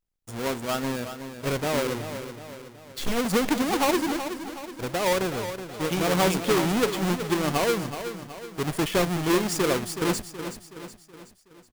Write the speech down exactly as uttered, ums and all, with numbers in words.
vozes lá, né? Era da hora, velho. Tinha os ranked de Lan House, né? Era da hora, velho. Na Lan House que eu ia, tinha um rank de Lan House. Eu não fechava um mês, sei lá, uns três...